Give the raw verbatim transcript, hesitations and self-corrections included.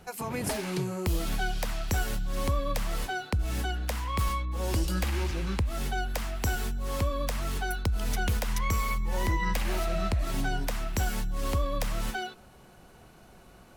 For me too.